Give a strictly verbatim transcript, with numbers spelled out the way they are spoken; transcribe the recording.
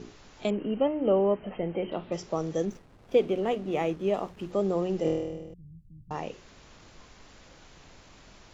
An even lower percentage of respondents said they liked the idea of people knowing the why.